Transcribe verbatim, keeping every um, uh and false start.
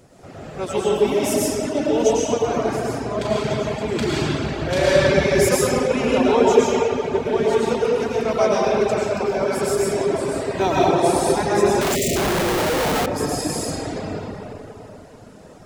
Nós vamos ouvir esse segundo posto para é, essa doutrina hoje, depois eu estou tentando trabalhar durante essa papel essas semanas. Não, nós finalizamos.